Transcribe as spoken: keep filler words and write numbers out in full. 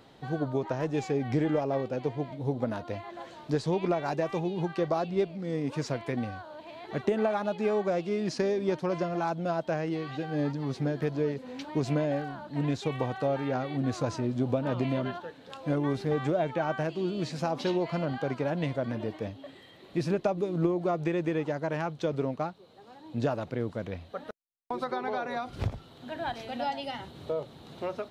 Hook होता है, जैसे ग्रिल वाला होता है तो हुक हुक बनाते हैं, जैसे हुक लगा दिया तो हुक हुक के बाद ये खिसकते नहीं है। और टेन लगाना तो ये होगा कि इससे ये थोड़ा जंगलात में आता है ये उसमें, फिर जो उसमें उन्नीस सौ बहत्तर या उन्नीस सौ अस्सी जो वन अधिनियम उसे जो एक्ट आता है तो उस हिसाब से वो खनन प्रक्रिया नहीं करने देते हैं, इसलिए तब लोग अब धीरे धीरे क्या कर रहे हैं, अब चादरों का ज़्यादा प्रयोग कर रहे हैं। कौन सा गाना गा रहे हैं आप? गढ़वाली गाना। थोड़ा सा